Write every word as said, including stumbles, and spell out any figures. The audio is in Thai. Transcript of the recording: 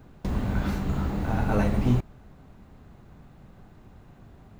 อะไรนะพี่